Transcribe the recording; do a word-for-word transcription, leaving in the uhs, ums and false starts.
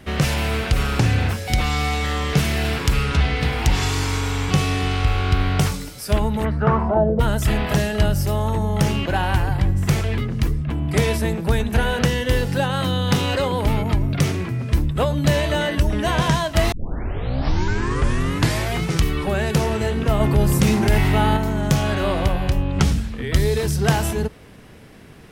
Somos dos almas entre las sombras que se encuentran en el claro, donde la luna de juego del loco sin reparo. Eres la cerveza.